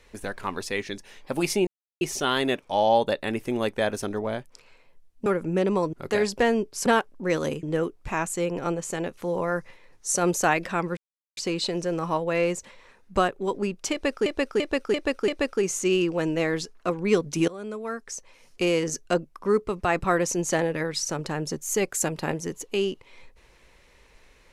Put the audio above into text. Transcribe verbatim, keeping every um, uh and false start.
their conversations. Have we seen any sign at all that anything like that is underway? Sort of minimal. Okay. There's been not really note passing on the Senate floor, some side conversations in the hallways. But what we typically, typically, typically, typically, typically see when there's a real deal in the works is a group of bipartisan senators. Sometimes it's six, sometimes it's eight.